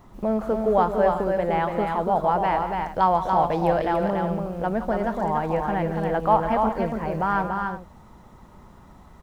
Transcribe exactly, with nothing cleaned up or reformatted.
มึงคือกลัวเคยคุยไปแล้วคือเขาบอกว่าแบบเราอะขอไปเยอะแล้วมึงเราไม่ควรที่จะขอเยอะขนาดนี้แล้วก็ให้คนอื่นใช้บ้าง